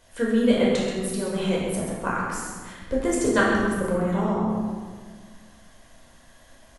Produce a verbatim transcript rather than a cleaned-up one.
for me to enter and steal the hens, said the fox, but this did not please the boy at all.